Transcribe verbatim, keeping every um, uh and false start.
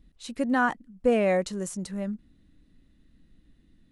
She could not bear to listen to him.